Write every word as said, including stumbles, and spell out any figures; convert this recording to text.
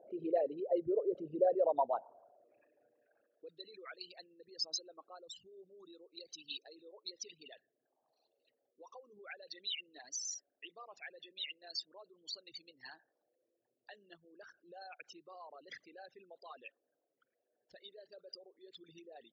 هلاله أي برؤية هلال رمضان. والدليل عليه أن النبي صلى الله عليه وسلم قال صوموا لرؤيته أي لرؤية الهلال. وقوله على جميع الناس عبارة على جميع الناس مراد المصنف منها أنه لا اعتبار لاختلاف المطالع، فإذا ثبت رؤية الهلال